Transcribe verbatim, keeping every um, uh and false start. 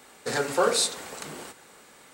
Him first.